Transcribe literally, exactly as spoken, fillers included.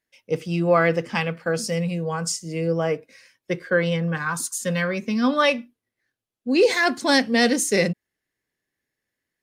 If you are the kind of person who wants to do like the Korean masks and everything, I'm like, we have plant medicine.